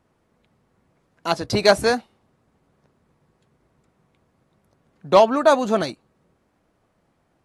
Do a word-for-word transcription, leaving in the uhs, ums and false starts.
আচ্ছা ঠিক আছে, ডব্লিউটা বুঝো নাই,